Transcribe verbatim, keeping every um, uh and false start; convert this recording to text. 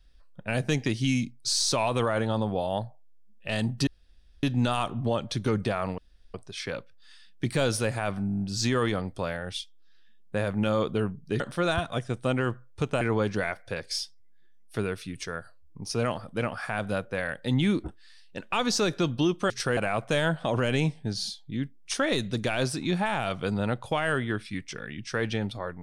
And I think that he saw the writing on the wall and did, did not want to go down with, with the ship because they have zero young players. They have no, they're they, for that, like the Thunder put that away draft picks for their future. And so they don't, they don't have that there. And you, and obviously like the blueprint trade out there already is you trade the guys that you have and then acquire your future. You trade James Harden.